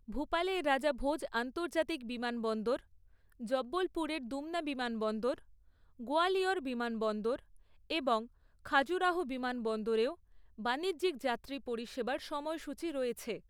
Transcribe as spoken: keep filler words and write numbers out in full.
ভূপালের রাজা ভোজ আন্তর্জাতিক বিমানবন্দর, জব্বলপুরের দুমনা বিমানবন্দর, গোয়ালিয়র বিমানবন্দর এবং খাজুরাহো বিমানবন্দরেও বাণিজ্যিক যাত্রী পরিষেবার সময়সূচী রয়েছে।